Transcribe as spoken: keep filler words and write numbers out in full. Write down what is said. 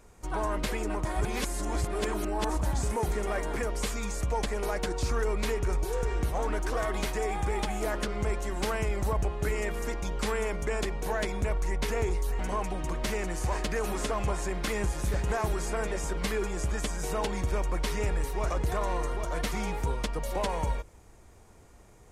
Von Beamer, this was new one. Smoking like Pimp C, spoken like a trill nigga. On a cloudy day, baby, I can make it rain. Rubber band, fifty grand, bet it brighten up your day. I'm humble beginnings, then was Summers and Benzes. Now it's hundreds of millions, this is only the beginning. A dawn, a diva, the bomb.